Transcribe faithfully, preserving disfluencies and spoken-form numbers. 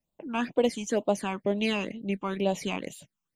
No es preciso pasar por nieve, ni por glaciares.